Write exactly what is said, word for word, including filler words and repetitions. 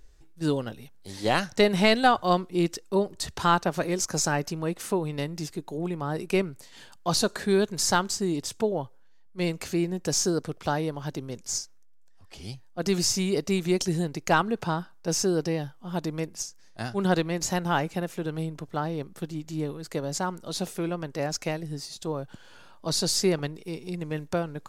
vidunderlig. Ja. Den handler om et ungt par, der forelsker sig. De må ikke få hinanden, de skal grueligt meget igennem. Og så kører den samtidig et spor med en kvinde, der sidder på et plejehjem og har demens. Okay. Og det vil sige, at det er i virkeligheden det gamle par, der sidder der og har demens. Ja. Hun har demens, han har ikke. Han er flyttet med hende på plejehjem, fordi de jo skal være sammen. Og så følger man deres kærlighedshistorie. Og så ser man indimellem børnene